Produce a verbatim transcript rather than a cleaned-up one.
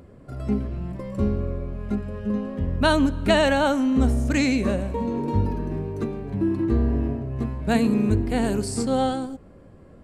Mal me quer a alma fria, bem me quer o sol.